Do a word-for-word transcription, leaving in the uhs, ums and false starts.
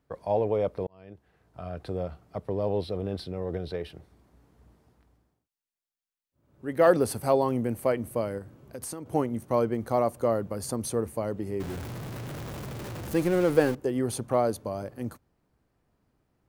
all the way up the line uh, to the upper levels of an incident organization. Regardless of how long you've been fighting fire, at some point you've probably been caught off guard by some sort of fire behavior. Think of an event that you were surprised by and